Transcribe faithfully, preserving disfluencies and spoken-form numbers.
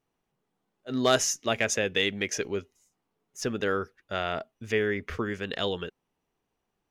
unless, like I said, they mix it with some of their uh, very proven elements.